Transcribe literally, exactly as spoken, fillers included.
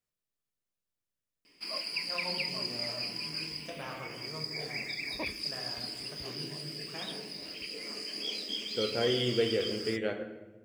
Theo ông thì cách đào hợp lý không? Hay là chúng ta thử đi phương pháp khác? Tôi thấy bây giờ công ty ra